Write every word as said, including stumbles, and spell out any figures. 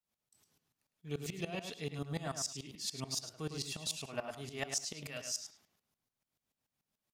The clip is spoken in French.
Le village est nommé ainsi selon sa position sur la rivière Siegas.